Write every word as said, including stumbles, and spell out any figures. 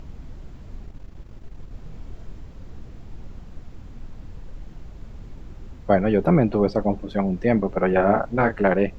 Bueno, yo también tuve esa confusión un tiempo, pero ya la aclaré.